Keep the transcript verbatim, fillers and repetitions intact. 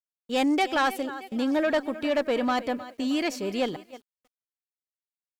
എന്റെ ക്ലാസ്സിൽ നിങ്ങളുടെ കുട്ടിയുടെ പെരുമാറ്റം തീരെ ശരിയല്ല.